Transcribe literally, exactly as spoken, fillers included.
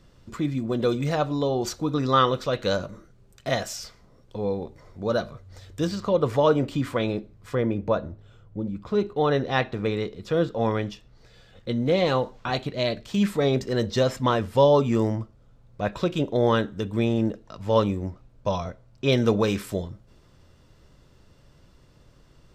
preview window, you have a little squiggly line, looks like a S or whatever. This is called the volume keyframing framing button. When you click on and activate it, it turns orange. And now I can add keyframes and adjust my volume by clicking on the green volume bar in the waveform.